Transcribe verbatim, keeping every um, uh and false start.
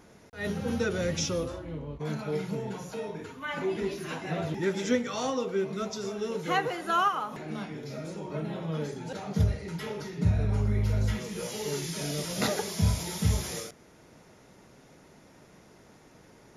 Ein Unterberg-Shot. You have to drink all of it, not just a little bit. Have it all.